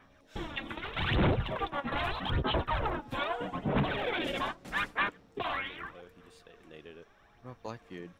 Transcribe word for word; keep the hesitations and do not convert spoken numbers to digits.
Oh, he just needed it. Not Blackbeard.